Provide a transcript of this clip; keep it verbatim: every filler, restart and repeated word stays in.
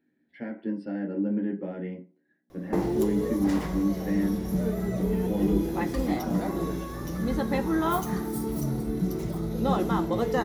trapped inside a limited body that has forty-two inch wingspan. 맛있네. 미사 배불러? 너 얼마 안 먹었잖아.